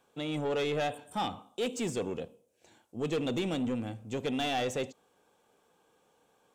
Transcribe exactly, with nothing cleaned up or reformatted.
नहीं हो रही है। हाँ, एक चीज जरूर है, वो जो नदीम अंजुम है जो कि नए आई एस आई